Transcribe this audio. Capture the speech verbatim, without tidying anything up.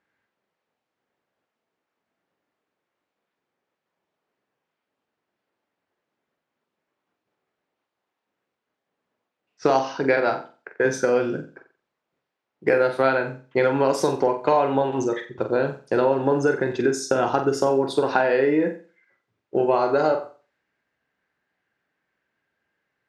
صح جدع، كنت لسه اقول لك. جدع فعلا، يعني هم اصلا توقعوا المنظر، انت فاهم؟ يعني هو المنظر كانش لسه حد صور صورة حقيقية، وبعدها